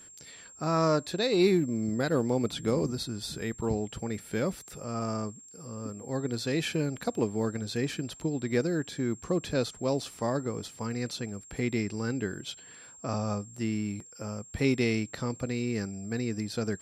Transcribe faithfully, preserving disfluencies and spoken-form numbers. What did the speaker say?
Uh, today, a matter of moments ago, this is April twenty-fifth, uh, an organization, a couple of organizations pulled together to protest Wells Fargo's financing of payday lenders. Uh, the uh, Payday Company and many of these other